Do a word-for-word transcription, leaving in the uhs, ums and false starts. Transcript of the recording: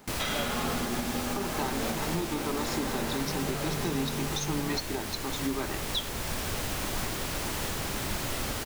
Per tant, no totes les ciutats en sentit estadístic són més grans que els llogarets.